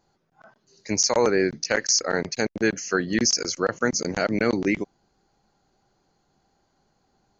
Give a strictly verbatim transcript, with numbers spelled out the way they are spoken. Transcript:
Consolidated texts are intended for use as reference and have no legal